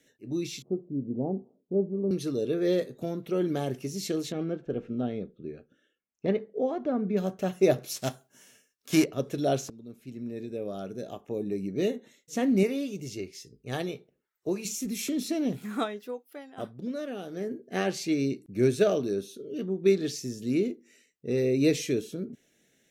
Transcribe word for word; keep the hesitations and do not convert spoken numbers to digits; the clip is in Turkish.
Bu işi çok iyi bilen yazılımcıları ve kontrol merkezi çalışanları tarafından yapılıyor. Yani o adam bir hata yapsa, ki hatırlarsın bunun filmleri de vardı, Apollo gibi, sen nereye gideceksin? Yani o hissi düşünsene. Ay çok fena. Buna rağmen her şeyi göze alıyorsun ve bu belirsizliği e, yaşıyorsun.